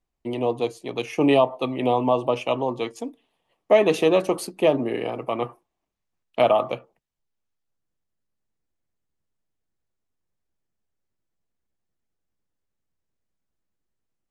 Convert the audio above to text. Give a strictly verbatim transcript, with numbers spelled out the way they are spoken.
zengin olacaksın ya da şunu yaptım inanılmaz başarılı olacaksın. Böyle şeyler çok sık gelmiyor yani bana herhalde.